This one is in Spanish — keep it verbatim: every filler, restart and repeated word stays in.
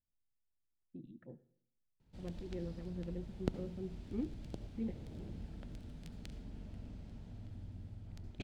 Y pues, aparte que los ramos de repente son todos tan... ¿Mm? Dime.